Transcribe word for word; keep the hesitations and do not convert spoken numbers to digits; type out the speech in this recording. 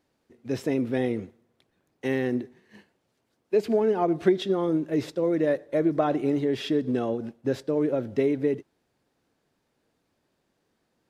the same vein. And this morning I'll be preaching on a story that everybody in here should know, the story of David.